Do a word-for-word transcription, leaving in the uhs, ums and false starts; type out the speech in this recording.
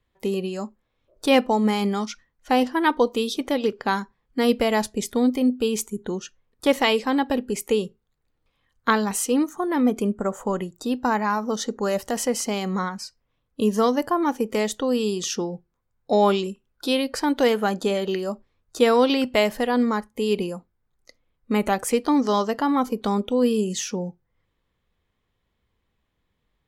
κτίριο και επομένως θα είχαν αποτύχει τελικά να υπερασπιστούν την πίστη τους και θα είχαν απελπιστεί. Αλλά σύμφωνα με την προφορική παράδοση που έφτασε σε εμάς, οι δώδεκα μαθητές του Ιησού όλοι κήρυξαν το Ευαγγέλιο και όλοι υπέφεραν μαρτύριο. Μεταξύ των δώδεκα μαθητών του Ιησού